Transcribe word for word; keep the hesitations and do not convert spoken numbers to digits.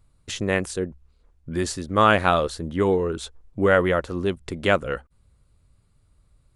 and answered, "This is my house and yours, where we are to live together."